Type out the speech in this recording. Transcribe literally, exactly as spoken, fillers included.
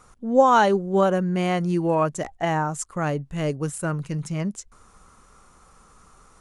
"Why, what a man you are to ask!" cried Peg with some contempt.